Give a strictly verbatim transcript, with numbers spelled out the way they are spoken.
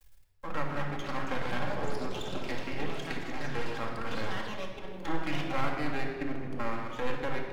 और अपना कुछ काम कर रहा है और उसको कैसी है, किसी से बेस्ट काम कर रहा है, तो किसी आगे व्यक्ति शेयर का